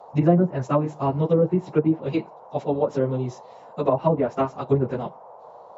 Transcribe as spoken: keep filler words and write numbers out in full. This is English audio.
Designers and stylists are notoriously secretive ahead of award ceremonies about how their stars are going to turn out.